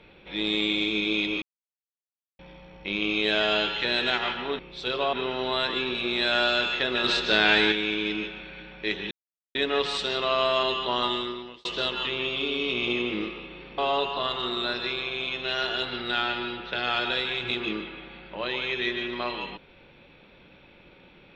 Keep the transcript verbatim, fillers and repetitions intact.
إياك نعبد صراط وإياك نستعين اهدنا الصراط المستقيم صراط الذين أنعمت عليهم غير المغضوب